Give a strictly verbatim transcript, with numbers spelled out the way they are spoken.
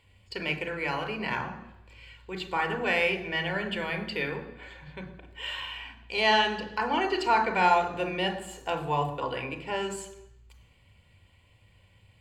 to make it a reality now, which, by the way, men are enjoying too. And I wanted to talk about the myths of wealth building, because